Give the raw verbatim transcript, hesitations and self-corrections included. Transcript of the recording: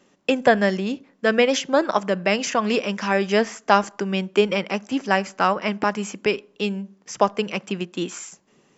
internally the management of the bank strongly encourages staff to maintain an active lifestyle and participate in sporting activities